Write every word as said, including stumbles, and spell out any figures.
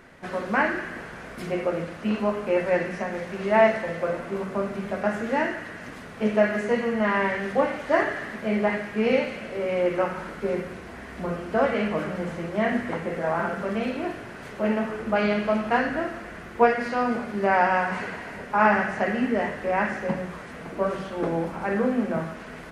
formal de colectivos que realizan actividades con colectivos con discapacidad, establecer una encuesta en la que eh, los que monitores o los enseñantes que trabajan con ellos pues nos vayan contando cuáles son las ah, salidas que hacen con sus alumnos